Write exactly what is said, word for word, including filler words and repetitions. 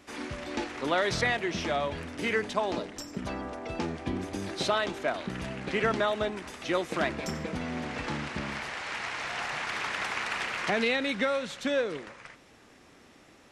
The Larry Sanders Show, Peter Tolan. Seinfeld, Peter Melman, Jill Franken. And the Emmy goes to